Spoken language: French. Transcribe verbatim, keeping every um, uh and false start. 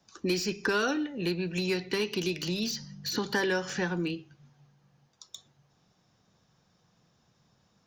Les écoles, les bibliothèques et l'église sont alors fermées.